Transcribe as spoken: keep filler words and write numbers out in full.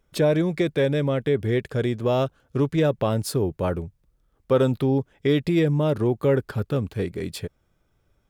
વિચાર્યું કે તેને માટે ભેટ ખરીદવા રૂપિયા પાંચસો ઉપાડું, પરંતુ એટીએમમાં રોકડ ખતમ થઈ ગઈ છે.